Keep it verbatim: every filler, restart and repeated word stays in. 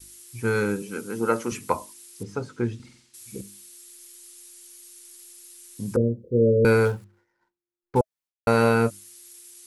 Je je je la touche pas. C'est ça ce que je dis. Je donc heu, pour, heu